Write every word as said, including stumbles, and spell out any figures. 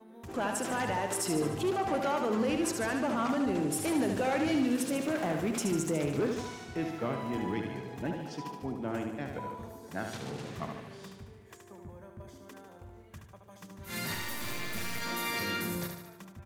Classified adds to keep up with all the latest Grand Bahama news in the Guardian newspaper every Tuesday. This is Guardian Radio, ninety-six point nine F M, Nassau, Bahamas.